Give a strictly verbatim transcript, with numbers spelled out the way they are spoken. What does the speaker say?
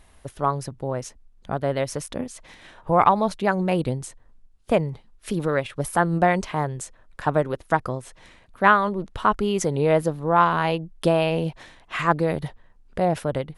The throngs of boys, are they their sisters, who are almost young maidens, thin, feverish, with sunburnt hands, covered with freckles, crowned with poppies and ears of rye, gay, haggard, barefooted,